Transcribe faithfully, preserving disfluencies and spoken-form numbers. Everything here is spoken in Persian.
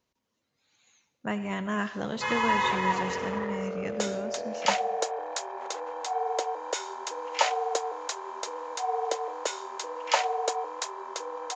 وگرنه اخلاقش که با اجرا گذاشتن مهریه درست میشه.